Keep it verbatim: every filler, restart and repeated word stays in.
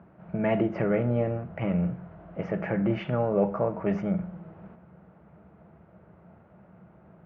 Mediterranean penne is a traditional local cuisine.